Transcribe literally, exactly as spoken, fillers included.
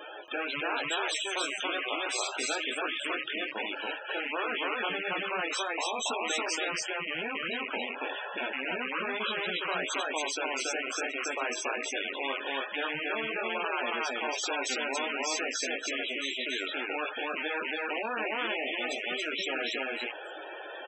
does not just forgive us, doesn't forgive people. Conversion, coming to Christ, also makes them new people. New creations in Christ, Paul says in Second Corinthians five seven, or they're made alive, as Paul says in Romans six and Ephesians two, or they're born again, as Peter says,